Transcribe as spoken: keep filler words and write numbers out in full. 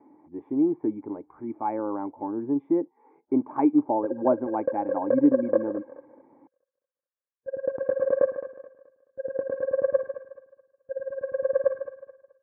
positioning so you can like pre-fire around corners and shit. In Titanfall, it wasn't like that at all. You didn't even know them.